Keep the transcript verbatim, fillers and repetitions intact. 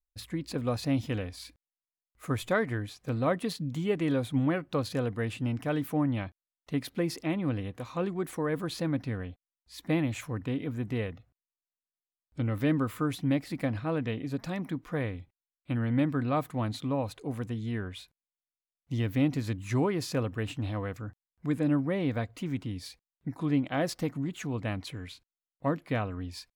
the streets of Los Angeles. For starters, the largest Dia de los Muertos celebration in California takes place annually at the Hollywood Forever Cemetery, Spanish for Day of the Dead. The November first Mexican holiday is a time to pray and remember loved ones lost over the years. The event is a joyous celebration, however, with an array of activities, including Aztec ritual dancers, art galleries,